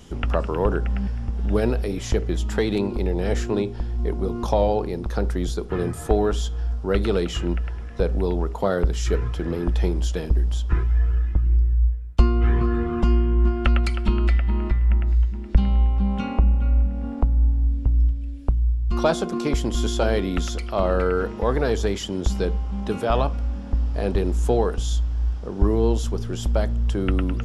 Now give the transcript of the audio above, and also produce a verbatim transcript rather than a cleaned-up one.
the proper order. When a ship is trading internationally, it will call in countries that will enforce regulation that will require the ship to maintain standards. Classification societies are organizations that develop and enforce rules with respect to